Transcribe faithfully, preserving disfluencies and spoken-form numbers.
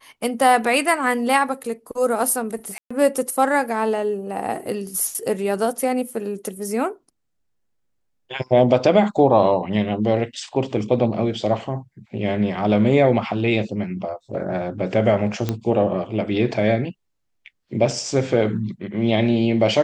انت بعيدا عن لعبك للكورة اصلا بتحب تتفرج على ال... ال... الرياضات يعني في التلفزيون؟ يعني بتابع كورة، اه يعني بركز في كرة القدم قوي بصراحة، يعني عالمية ومحلية كمان. ب- ب- بتابع ماتشات الكورة أغلبيتها يعني. بس في يعني بشجع